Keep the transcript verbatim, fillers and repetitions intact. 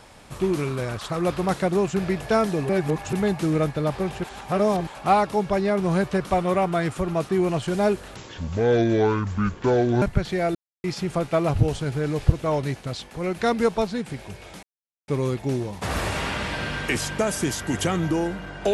Les habla Tomás Cardoso invitándolo durante la próxima a acompañarnos en este panorama informativo nacional, sumado a invitados especiales y sin faltar las voces de los protagonistas por el cambio pacífico dentro de Cuba. Estás escuchando